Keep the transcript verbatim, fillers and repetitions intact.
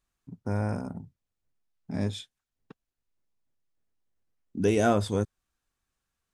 آه، ماشي. دقيقة سؤال.